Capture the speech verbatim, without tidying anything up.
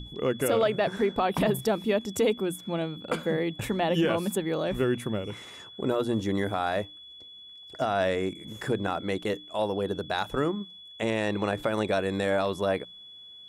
Like, so uh, like that pre-podcast dump you had to take was one of a very traumatic yes, moments of your life? Very traumatic. When I was in junior high, I could not make it all the way to the bathroom. And when I finally got in there, I was like,